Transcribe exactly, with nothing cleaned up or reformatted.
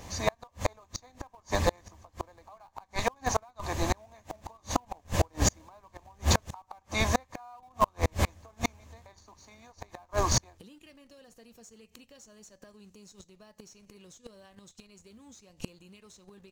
subsidiando el ochenta por ciento de su factura eléctrica. Ahora, aquellos venezolanos que tienen un, un consumo por encima de lo que hemos dicho, a partir de cada uno de estos límites, el subsidio se irá reduciendo. El incremento de las tarifas eléctricas ha desatado intensos debates entre los ciudadanos, quienes denuncian que el dinero se vuelve